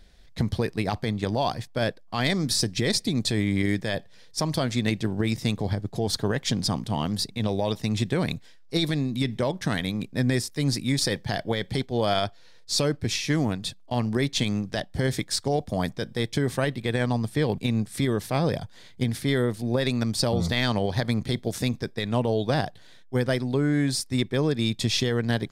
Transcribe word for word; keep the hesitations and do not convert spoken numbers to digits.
completely upend your life. But I am suggesting to you that sometimes you need to rethink or have a course correction sometimes in a lot of things you're doing. Even your dog training, and there's things that you said, Pat, where people are so pursuant on reaching that perfect score point that they're too afraid to get out on the field in fear of failure, in fear of letting themselves mm. down or having people think that they're not all that, where they lose the ability to share in that